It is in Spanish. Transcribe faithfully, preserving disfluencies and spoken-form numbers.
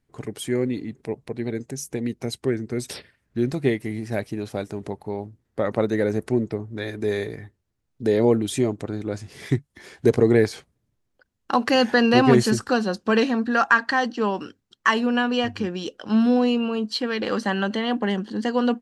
corrupción y, y por, por diferentes temitas, pues. Entonces, yo siento que, que quizá aquí nos falta un poco pa- para llegar a ese punto de, de, de evolución, por decirlo así, de progreso. Aunque depende de Ok, muchas sí. cosas. Por ejemplo, acá yo hay una vía Ujú. que vi muy, muy chévere. O sea, no tenía, por ejemplo, un segundo